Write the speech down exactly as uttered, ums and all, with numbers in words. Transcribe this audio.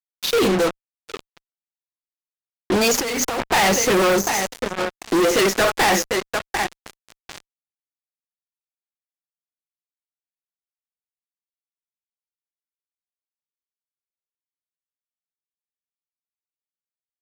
Nisso eles são péssimos. Nisso eles são péssimos.